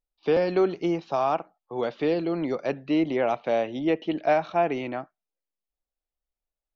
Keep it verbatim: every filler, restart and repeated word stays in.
فعل الإيثار هو فعل يؤدي لرفاهية الآخرين.